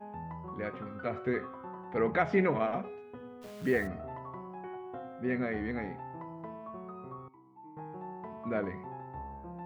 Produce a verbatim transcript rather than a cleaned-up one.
Le achuntaste, pero casi no, ¿ah? Bien. Bien ahí, bien ahí. Dale.